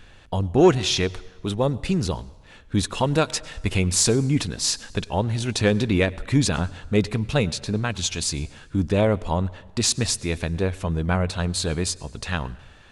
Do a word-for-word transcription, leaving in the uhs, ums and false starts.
On board his ship was one Pinzon, whose conduct became so mutinous that on his return to Dieppe, Cousin made complaint to the magistracy, who thereupon dismissed the offender from the maritime service of the town.